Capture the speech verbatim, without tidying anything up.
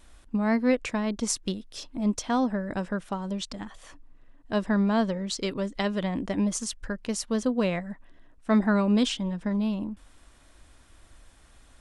Margaret tried to speak and tell her of her father's death. Of her mother's, it was evident that Missus Purkis was aware, from her omission of her name.